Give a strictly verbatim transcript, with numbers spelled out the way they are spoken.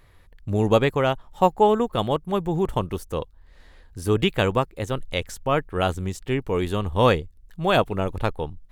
মোৰ বাবে কৰা সকলো কামত মই বহুত সন্তুষ্ট। যদি কাৰোবাক এজন এক্সপাৰ্ট ৰাজমিস্ত্ৰীৰ প্ৰয়োজন হয়, মই আপোনাৰ কথা ক'ম।